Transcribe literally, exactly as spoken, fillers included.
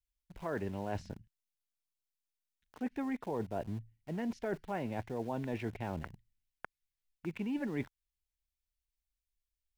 part in a lesson. Click the record button and then start playing after a one measure count in. You can even record